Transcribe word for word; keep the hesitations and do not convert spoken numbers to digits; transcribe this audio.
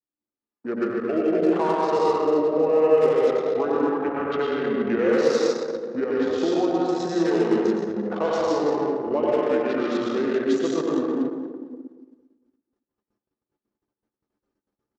Yeah, but the only concept of war that's great entertaining, yes. We have sword ceilings and custom light fixtures made specifically.